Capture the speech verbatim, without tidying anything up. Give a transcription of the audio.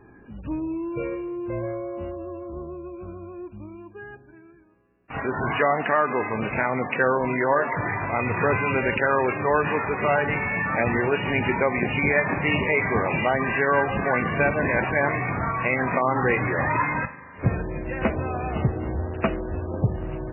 This is John Cargo from the town of Carroll, New York. I'm the president of the Carroll Historical Society, and you're listening to W T X C Acre, ninety point seven F M, hands-on radio.